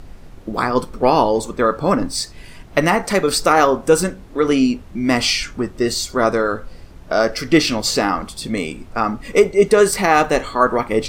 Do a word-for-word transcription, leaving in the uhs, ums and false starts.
wild brawls with their opponents. And that type of style doesn't really mesh with this rather uh, traditional sound to me. Um, it, it does have that hard rock edge